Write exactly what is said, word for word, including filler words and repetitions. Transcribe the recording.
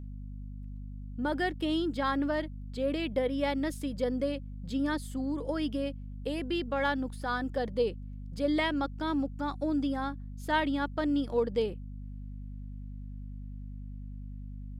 मगर केईं जानवर जेह्ड़े डरियै नस्सी जंदे जि'यां सूर होई गे एह् बी बड़ा नुक्सान करदे जेल्लै मक्कां मुक्कां होंदियां साढ़ियां भन्नी ओड़दे